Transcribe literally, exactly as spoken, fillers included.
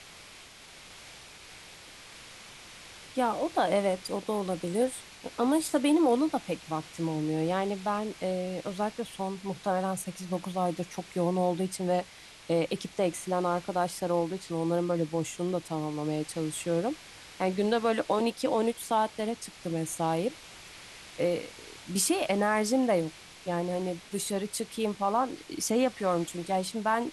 Ya o da evet, o da olabilir. Ama işte benim ona da pek vaktim olmuyor. Yani ben e, özellikle son muhtemelen sekiz dokuz aydır çok yoğun olduğu için ve e, ekipte eksilen arkadaşlar olduğu için onların böyle boşluğunu da tamamlamaya çalışıyorum. Yani günde böyle on iki on üç saatlere çıktı mesaim. E, Bir şey enerjim de yok. Yani hani dışarı çıkayım falan şey yapıyorum çünkü. Yani şimdi ben